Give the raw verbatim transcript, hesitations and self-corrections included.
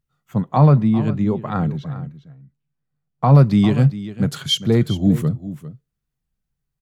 van alle dieren die op aarde zijn. Alle dieren met gespleten hoeven